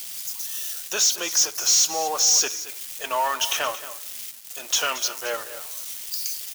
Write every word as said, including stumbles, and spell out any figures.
This makes it the smallest city in Orange County in terms of area.